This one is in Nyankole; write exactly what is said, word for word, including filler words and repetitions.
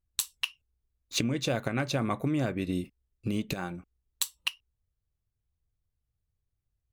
kimwe kyakana kya makumi abiri n'itaano.